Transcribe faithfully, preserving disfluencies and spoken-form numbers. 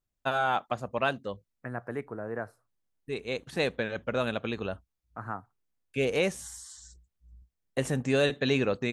ah, pasa por alto. En la película, dirás. Sí, eh, sí, pero, perdón, en la película. Ajá. Que es el sentido del peligro.